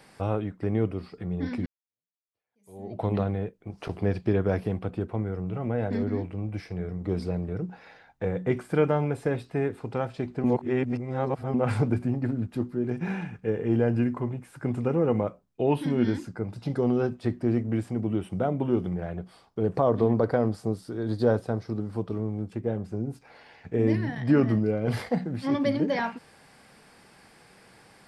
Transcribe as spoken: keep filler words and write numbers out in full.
Daha yükleniyordur Hı eminim ki. hı. O o konuda, Kesinlikle. hani, çok net bire belki empati yapamıyorumdur ama, Hı yani, öyle hı. olduğunu düşünüyorum, gözlemliyorum. Eee, ekstradan mesela, işte, fotoğraf çektirme dediğin gibi birçok böyle, eee, eğlenceli, komik sıkıntıları var ama Hı olsun öyle hı. sıkıntı. Çünkü onu da çektirecek birisini buluyorsun. Ben buluyordum yani. Böyle, Hı "Pardon, hı. bakar mısınız, eee, rica etsem şurada bir fotoğrafımı çeker misiniz?" Değil Eee, mi? diyordum Evet. yani bir Onu benim şekilde. de yap